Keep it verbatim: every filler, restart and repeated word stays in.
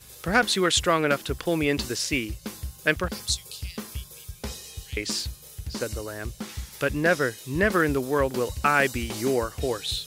Perhaps you are strong enough to pull me into the sea, and perhaps you can beat me in a race, said the lamb. But never, never in the world will I be your horse.